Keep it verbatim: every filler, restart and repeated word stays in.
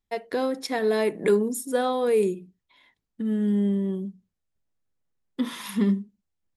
Là câu trả lời đúng rồi. Ừm.